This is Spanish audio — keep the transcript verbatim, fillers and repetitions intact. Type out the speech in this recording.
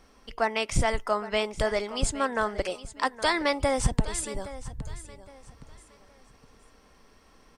y conexa al convento del mismo nombre, actualmente desaparecido.